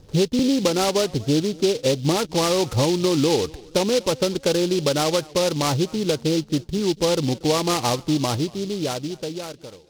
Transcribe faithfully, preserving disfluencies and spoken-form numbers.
ખેતીની બનાવટ જેવી કે એગમાર્કવાળો ઘઉંનો લોટ તમે પસંદ કરેલી બનાવટ પર માહિતી લખેલ ચિઠ્ઠી ઉપર મૂકવામાં આવતી માહિતીની યાદી તૈયાર કરો.